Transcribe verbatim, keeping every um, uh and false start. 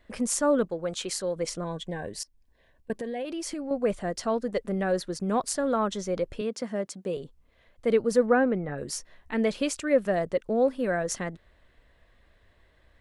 inconsolable when she saw this large nose. But the ladies who were with her told her that the nose was not so large as it appeared to her to be, that it was a Roman nose, and that history averred that all heroes had